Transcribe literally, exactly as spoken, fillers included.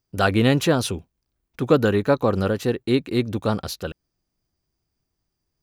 दागिन्यांचें आसूं, तुका दरेका कॉर्नराचेर एक एक दुकान आसतलें.